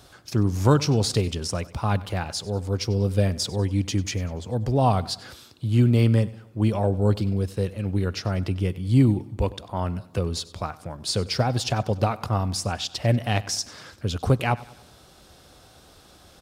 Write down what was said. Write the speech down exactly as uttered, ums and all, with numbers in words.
through virtual stages like podcasts or virtual events or YouTube channels or blogs. You name it, we are working with it, and we are trying to get you booked on those platforms. So travis chappell dot com slash ten X. There's a quick app.